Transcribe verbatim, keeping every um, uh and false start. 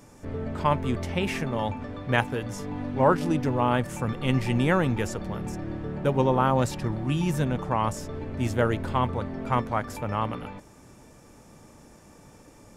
computational methods largely derived from engineering disciplines that will allow us to reason across these very complex, complex phenomena.